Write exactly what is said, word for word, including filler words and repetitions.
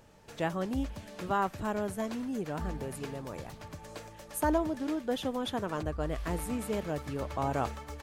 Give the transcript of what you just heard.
جهانی و فرازمینی راه اندازی نماید. سلام و درود به شما شنوندگان عزیز رادیو آرا.